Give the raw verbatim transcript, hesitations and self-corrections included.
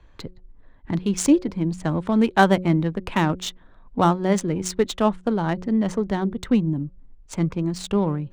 it, and he seated himself on the other end of the couch, while Leslie switched off the light and nestled down between them, scenting a story.